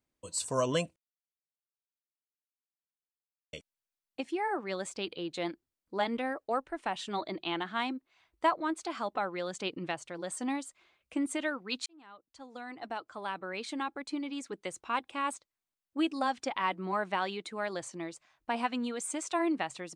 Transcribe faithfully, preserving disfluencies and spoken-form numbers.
for a link. If you're a real estate agent, lender, or professional in Anaheim that wants to help our real estate investor listeners, consider reaching out to learn about collaboration opportunities with this podcast. We'd love to add more value to our listeners by having you assist our investors